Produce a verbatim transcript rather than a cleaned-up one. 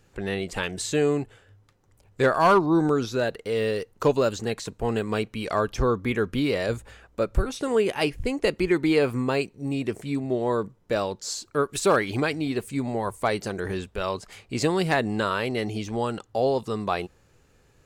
happen anytime soon. There are rumors that uh, Kovalev's next opponent might be Artur Beterbiev, but personally, I think that Beterbiev might need a few more belts, or sorry, he might need a few more fights under his belt. He's only had nine, and he's won all of them by